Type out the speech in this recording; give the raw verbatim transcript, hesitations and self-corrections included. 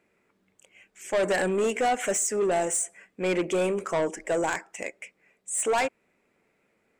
For the Amiga, Fazulas made a game called Galactic. Slight